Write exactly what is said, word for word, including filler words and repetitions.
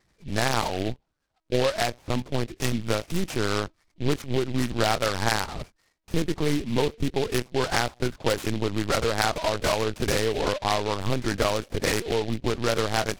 now or at some point in the future, which would we rather have? Typically, most people, if we're asked this question, would we rather have our dollar today or our one hundred dollars today, or we would rather have it